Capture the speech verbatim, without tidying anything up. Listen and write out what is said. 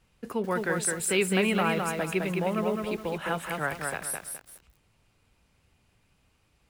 Medical workers save, save many lives by giving vulnerable people healthcare access. access.